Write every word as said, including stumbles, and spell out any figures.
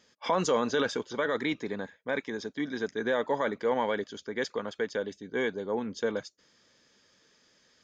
Hanso on selles suhtes väga kriitiline, märkides, et üldiselt ei tea kohalike omavalitsuste keskkonnaspetsialistid ööd ega und sellest.